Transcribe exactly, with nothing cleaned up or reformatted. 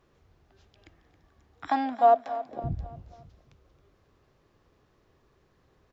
анвап